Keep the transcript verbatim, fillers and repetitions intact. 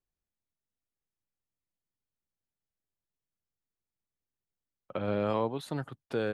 أه هو بص انا كنت